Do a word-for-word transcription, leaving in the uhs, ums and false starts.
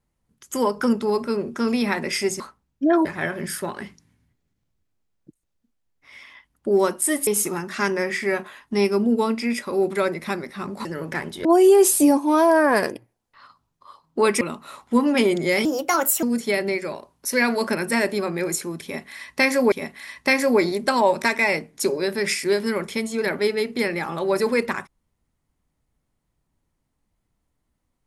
做更多更更厉害的事情，那还是很爽哎。我自己喜欢看的是那个《暮光之城》，我不知道你看没看过那种感觉。我也喜欢。我知道，我每年一到秋天那种，虽然我可能在的地方没有秋天，但是我天，但是我一到大概九月份、十月份那种天气有点微微变凉了，我就会打